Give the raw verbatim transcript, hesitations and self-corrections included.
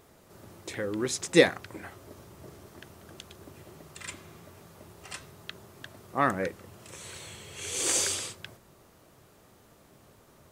Terrorist down. Alright.